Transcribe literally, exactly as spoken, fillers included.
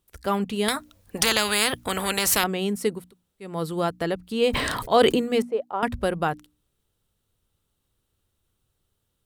काउंटियाँ Delaware. उन्होंने सामीन से गुफ्तगू के मौज़ूआत तलब किए और इनमें से आठ पर बात की।